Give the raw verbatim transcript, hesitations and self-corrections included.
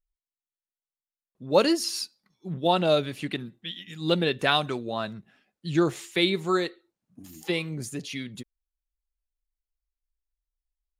What is one of, if you can limit it down to one, your favorite things that you do